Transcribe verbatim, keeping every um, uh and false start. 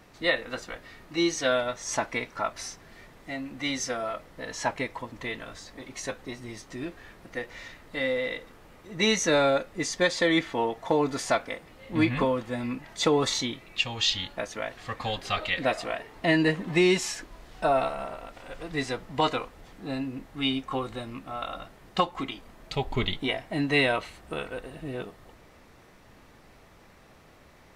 Yeah, that's right. These are sake cups, and these are uh, sake containers, except these two. But, uh, these are especially for cold sake. We mm-hmm. call them choshi. Choshi. That's right. For cold sake. That's right. And these, uh, these are bottle, and we call them uh, tokuri. Tokuri. Yeah, and they are. Uh, uh,